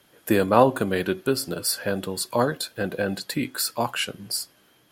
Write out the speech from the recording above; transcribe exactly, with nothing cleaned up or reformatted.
The amalgamated business handles art and antiques auctions.